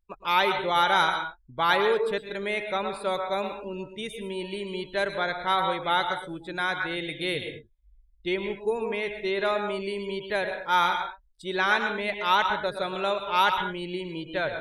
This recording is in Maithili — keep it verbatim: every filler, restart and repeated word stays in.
आइ द्वारा बायो क्षेत्र में कम सँ कम उनतीस मिलीमीटर बरखा होयबाक सूचना देल गेल। टेमुको में तेरह मिलीमीटर आ चिलान में आठ दशमलव आठ मिलीमीटर।